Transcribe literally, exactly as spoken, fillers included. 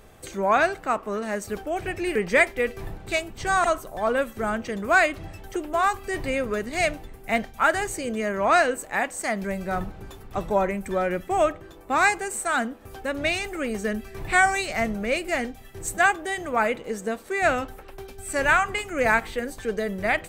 The royal couple has reportedly rejected King Charles' olive branch invite to mark the day with him and other senior royals at Sandringham. According to a report by The Sun, the main reason Harry and Meghan snubbed the invite is the fear surrounding reactions to their Netflix